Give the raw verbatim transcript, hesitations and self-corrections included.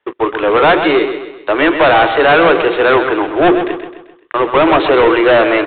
Porque la verdad que también para hacer algo hay que hacer algo que nos guste. No lo podemos hacer obligadamente.